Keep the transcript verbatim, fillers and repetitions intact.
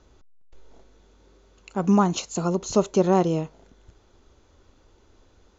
обманщица голубцов террария